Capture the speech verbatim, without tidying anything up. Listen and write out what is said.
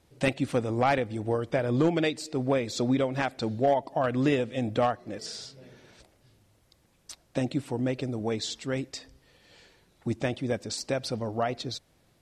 Thank you for the light of your word that illuminates the way so we don't have to walk or live in darkness. Thank you for making the way straight. We thank you that the steps of a righteous